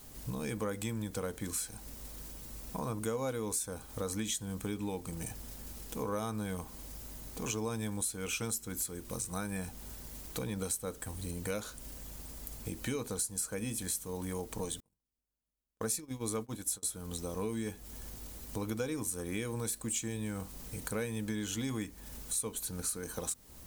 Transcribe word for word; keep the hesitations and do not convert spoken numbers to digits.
Но Ибрагим не торопился. Он отговаривался различными предлогами, то раною, то желанием усовершенствовать свои познания, то недостатком в деньгах, и Петр снисходительствовал его просьбам. Просил его заботиться о своем здоровье, благодарил за ревность к учению и крайне бережливый в собственных своих рассказах.